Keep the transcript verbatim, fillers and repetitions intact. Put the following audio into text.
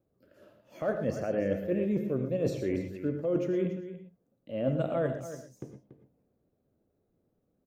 Harkness had an affinity for ministry through poetry and the arts.